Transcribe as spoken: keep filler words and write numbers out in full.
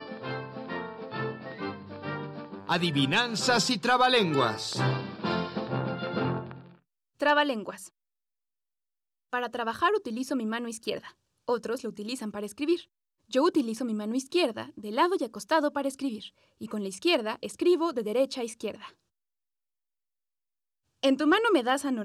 Adivinanzas y trabalenguas. Trabalenguas. Para trabajar utilizo mi mano izquierda. Otros lo utilizan para escribir. Yo utilizo mi mano izquierda, de lado y acostado para escribir, y con la izquierda escribo de derecha a izquierda. En tu mano me das a